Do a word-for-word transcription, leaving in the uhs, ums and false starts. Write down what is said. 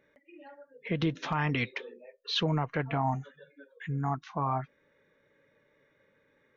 He did find it, soon after dawn, and not far.